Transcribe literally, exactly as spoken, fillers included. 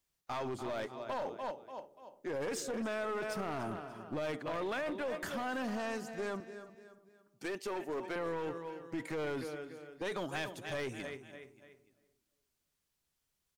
I was like, oh, yeah, it's a matter of time. Like, Orlando kind of has them bent over a barrel because they're going to have to pay him.